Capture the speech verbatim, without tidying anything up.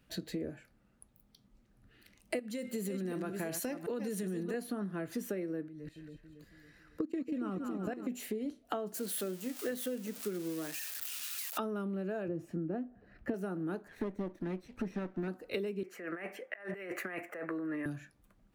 tutuyor. Ebced dizimine bakarsak o dizimin de son harfi sayılabilir. Bu kökün altında üç fiil, altı sözcük ve sözcük grubu var. Anlamları arasında kazanmak, fethetmek, kuşatmak, ele geçirmek, elde etmek de bulunuyor.